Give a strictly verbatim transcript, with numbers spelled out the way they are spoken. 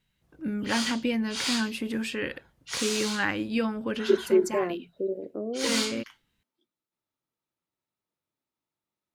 嗯，让它变得看上去就是可以用来用，或者是在家里。对。